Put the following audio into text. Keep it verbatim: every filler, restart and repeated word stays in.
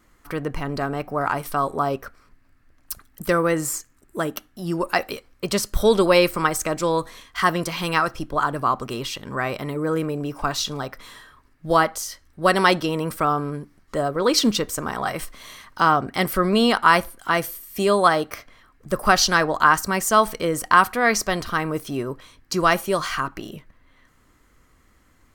after the pandemic where I felt like there was like you, I, it just pulled away from my schedule having to hang out with people out of obligation, right? And it really made me question like, what, what am I gaining from the relationships in my life? Um, and for me, I, I feel like the question I will ask myself is, after I spend time with you, do I feel happy?